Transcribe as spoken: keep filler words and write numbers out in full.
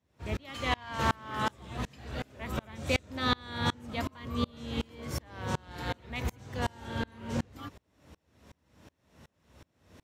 Jadi ada restoran Vietnam, Japanese, uh, Mexican,